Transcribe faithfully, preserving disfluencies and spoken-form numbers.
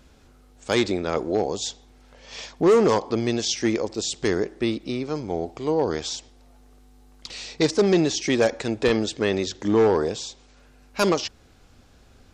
fading though it was, will not the ministry of the Spirit be even more glorious? If the ministry that condemns men is glorious, how much